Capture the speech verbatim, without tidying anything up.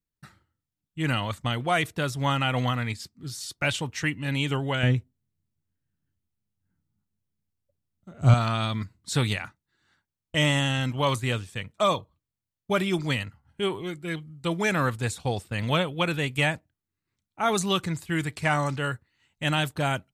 you know, if my wife does one, I don't want any special treatment either way. Um. So, yeah. And what was the other thing? Oh, what do you win? Who the, the winner of this whole thing? What what do they get? I was looking through the calendar, and I've got